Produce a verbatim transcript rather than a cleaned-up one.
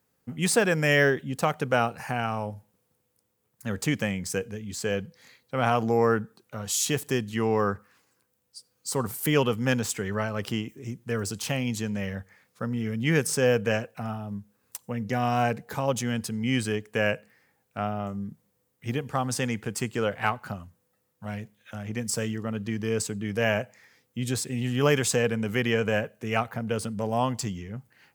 You said in there, you talked about how, there were two things that, that you said, about how the Lord uh, shifted your sort of field of ministry, right? Like he, he there was a change in there from you. And you had said that um, when God called you into music, that um, he didn't promise any particular outcome, right? Uh, he didn't say you're going to do this or do that. You just, you later said in the video that the outcome doesn't belong to you.